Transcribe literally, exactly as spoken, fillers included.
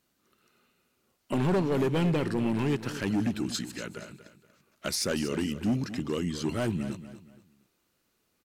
آنها را غالباً در رمان‌های تخیلی توصیف کردند. از سیاره‌ای دور که گاهی زحل می‌نامید.